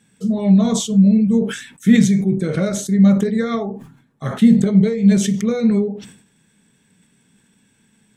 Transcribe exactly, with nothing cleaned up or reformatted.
No nosso mundo físico, terrestre e material, aqui também nesse plano.